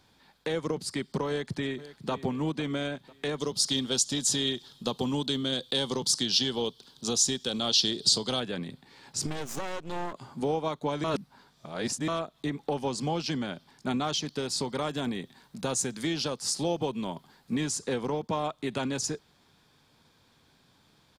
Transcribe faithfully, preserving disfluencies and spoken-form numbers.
Evropski projekti, da ponudime evropski investiciji, da ponudime evropski život za site naši sograđani. Sme zajedno v ova koalicija istina im ovozmožime na našite sograđani da se dvižat slobodno niz Evropa i da ne se